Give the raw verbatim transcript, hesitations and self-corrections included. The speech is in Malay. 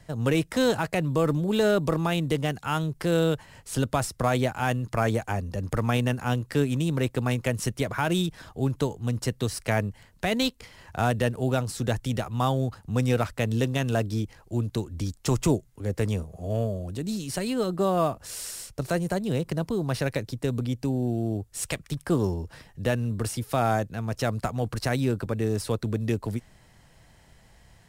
Mereka akan bermula bermain dengan angka selepas perayaan-perayaan, dan permainan angka ini mereka mainkan setiap hari untuk mencetuskan panik uh, dan orang sudah tidak mahu menyerahkan lengan lagi untuk dicocok, katanya. Oh, jadi saya agak tertanya-tanya eh kenapa masyarakat kita begitu skeptikal dan bersifat uh, macam tak mau percaya kepada suatu benda COVID.